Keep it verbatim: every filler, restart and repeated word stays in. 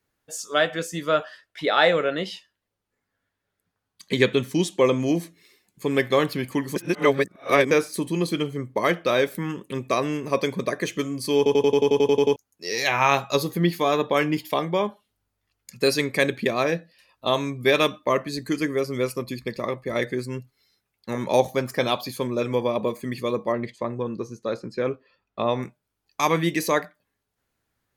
Wide Receiver P I oder nicht? Ich habe den Fußballer-Move von McLaurin ziemlich cool gefunden. Er ist so tun, dass wir auf den Ball diven und dann hat er einen Kontakt gespielt und so. Ja, also für mich war der Ball nicht fangbar. Deswegen keine P I. Ähm, wäre der Ball ein bisschen kürzer gewesen, wäre es natürlich eine klare P I gewesen. Ähm, auch wenn es keine Absicht von Lattimore war, aber für mich war der Ball nicht fangbar und das ist da essentiell. Ähm, aber wie gesagt,